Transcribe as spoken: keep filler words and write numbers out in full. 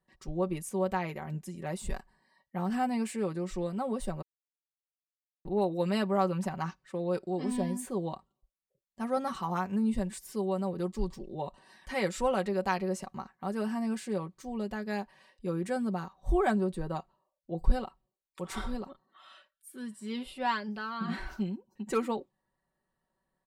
主播比次卧大一点，你自己来选。然后他那个室友就说，那我选个我我们也不知道怎么想的，说我我我选一次卧、嗯、他说那好啊，那你选次卧，那我就住主卧。他也说了这个大这个小嘛，然后结果他那个室友住了大概有一阵子吧，忽然就觉得我亏了，我吃亏了，自己选的、嗯、就是说